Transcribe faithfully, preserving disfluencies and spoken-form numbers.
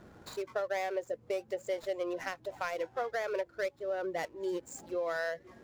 program is a big decision, and you have to find a program and a curriculum that meets your